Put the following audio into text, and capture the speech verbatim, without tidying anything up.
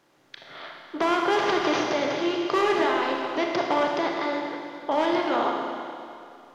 Barker suggested he co-write with author Elm Oliver.